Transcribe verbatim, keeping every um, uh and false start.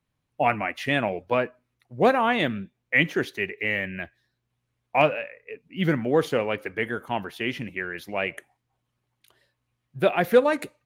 on my channel. But what I am interested in, uh, even more so, like the bigger conversation here is like the, I feel like